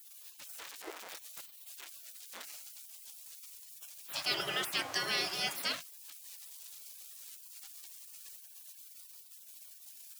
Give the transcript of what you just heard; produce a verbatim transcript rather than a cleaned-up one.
চিকেনগুলো সেদ্ধ হয়ে গিয়েছে।